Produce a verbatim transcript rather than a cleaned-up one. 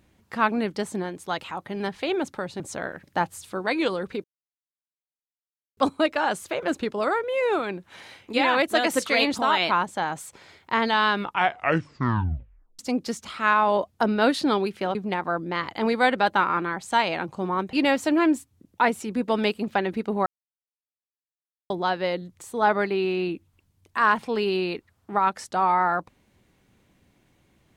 Cognitive dissonance, like how can a famous person, sir? That's for regular people. Like us, famous people are immune. Yeah, you know, it's no, like a strange a thought process. And um, I, I think just how emotional we feel we've never met. And we wrote about that on our site on Cool Mom. You know, sometimes I see people making fun of people who are beloved celebrity, athlete, rock star,